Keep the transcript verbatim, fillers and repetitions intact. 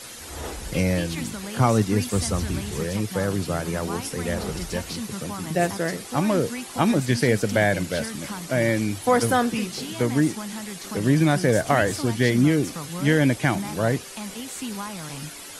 And college is for some people. It ain't for everybody, I will say that, but it's definitely for some people. That's right. I'm gonna I'm gonna just say it's a bad investment. And for the, some people. The re- the reason I say that, all right, so Jane, you you're an accountant, right?